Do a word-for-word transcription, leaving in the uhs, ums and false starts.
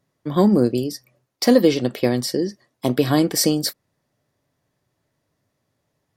from home movies, television appearances, and behind-the-scenes